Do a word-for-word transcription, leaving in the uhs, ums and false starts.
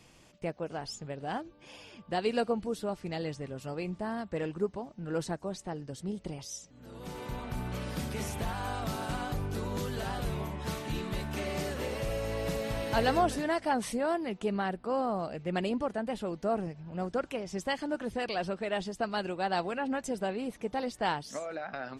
¿Te acuerdas, verdad? David lo compuso a finales de los noventa, pero el grupo no lo sacó hasta el dos mil tres. Hablamos de una canción que marcó de manera importante a su autor, un autor que se está dejando crecer las ojeras esta madrugada. Buenas noches, David, ¿qué tal estás? Hola,